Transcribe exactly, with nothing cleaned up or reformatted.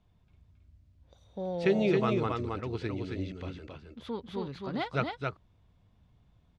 せんにんがバンドマンってことはろくせんにんの にじゅっパーセント。そうそうですかね。ざっ